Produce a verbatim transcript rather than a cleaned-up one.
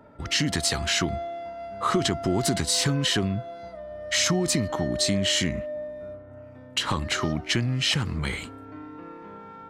有志的讲述，喝着脖子的枪声，说尽古今事，唱出真善美。